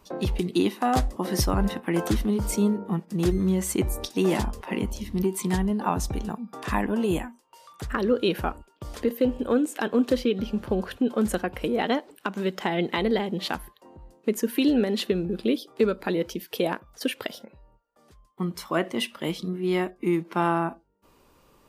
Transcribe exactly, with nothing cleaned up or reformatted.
Ich bin Eva, Professorin für Palliativmedizin und neben mir sitzt Lea, Palliativmedizinerin in Ausbildung. Hallo Lea. Hallo Eva. Wir befinden uns an unterschiedlichen Punkten unserer Karriere, aber wir teilen eine Leidenschaft, mit so vielen Menschen wie möglich über Palliative Care zu sprechen. Und heute sprechen wir über